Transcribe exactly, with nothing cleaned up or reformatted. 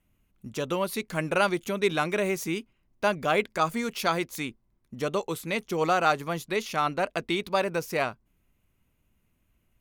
ਜਦੋਂ ਅਸੀਂ ਖੰਡਰਾਂ ਵਿੱਚੋਂ ਦੀ ਲੰਘ ਰਹੇ ਸੀ ਤਾਂ ਗਾਈਡ ਕਾਫ਼ੀ ਉਤਸ਼ਾਹਿਤ ਸੀ ਜਦੋਂ ਉਸਨੇ ਚੋਲਾ ਰਾਜਵੰਸ਼ ਦੇ ਸ਼ਾਨਦਾਰ ਅਤੀਤ ਬਾਰੇ ਦੱਸਿਆ।